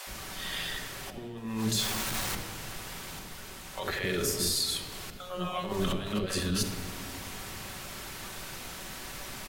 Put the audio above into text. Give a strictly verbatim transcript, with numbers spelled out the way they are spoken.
Und okay, das ist keine Ahnung, dreiunddreißig ist.